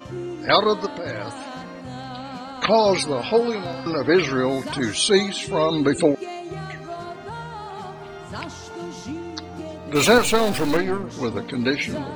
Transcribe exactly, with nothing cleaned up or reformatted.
out of the path, caused the Holy One of Israel to cease from before. Does that sound familiar with the condition